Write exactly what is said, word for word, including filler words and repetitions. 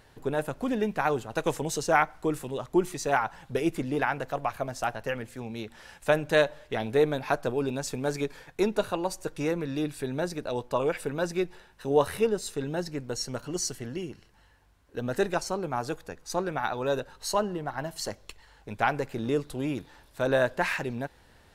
كنافه كل اللي انت عاوزه، هتاكل في نص ساعه، كل في كل في ساعه، بقيه الليل عندك اربع خمس ساعات هتعمل فيهم ايه؟ فانت يعني دايما حتى بقول للناس في المسجد، انت خلصت قيام الليل في المسجد او التراويح في المسجد، هو خلص في المسجد بس ما خلصش في الليل. لما ترجع صلي مع زوجتك، صلي مع اولادك، صلي مع نفسك، انت عندك الليل طويل فلا تحرم نفسك.